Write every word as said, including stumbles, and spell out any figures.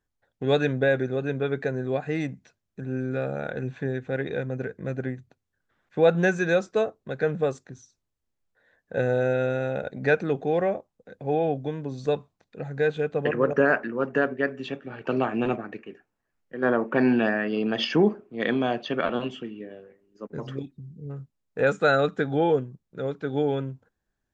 الواد امبابي الواد امبابي كان الوحيد ال- اللي في فريق مدر- مدريد. في واد نزل يا اسطى مكان فاسكيز، آه جات له كورة هو والجون بالظبط، راح جاي شايطها الواد بره. ده الواد ده بجد شكله هيطلع عيننا بعد كده، الا لو كان آه، يا يمشوه يا اما تشابي الونسو ي- يظبطه. يظبط. يا اسطى انا قلت جون، انا قلت جون.